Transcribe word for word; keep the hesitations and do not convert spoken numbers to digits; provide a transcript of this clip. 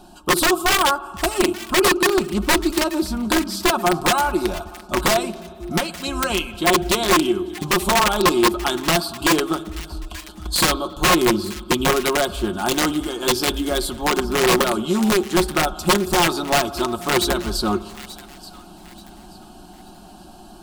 But so far, hey, pretty good. You put together some good stuff. I'm proud of you, okay? Make me rage, I dare you. Before I leave, I must give some praise in your direction. I know you guys, I said you guys supported really well. You hit just about ten thousand likes on the first episode.